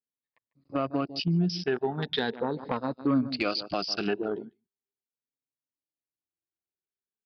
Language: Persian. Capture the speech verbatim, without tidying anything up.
و با تیم سوم جدول فقط دو امتیاز فاصله داریم.